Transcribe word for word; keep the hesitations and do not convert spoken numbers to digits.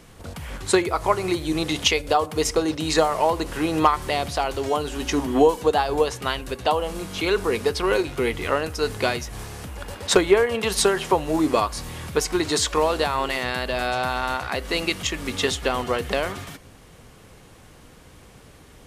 So accordingly you need to check it out. Basically these are all the green marked apps are the ones which would work with i O S nine without any jailbreak. That's really great, aren't it guys? So here you need to search for MovieBox. Basically just scroll down and uh, I think it should be just down right there.